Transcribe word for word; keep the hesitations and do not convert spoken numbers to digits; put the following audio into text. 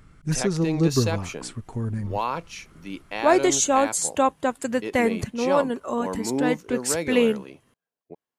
This is a LibriVox recording. Watch the Why the shots apple. stopped after the tenth? No one on earth has tried to explain.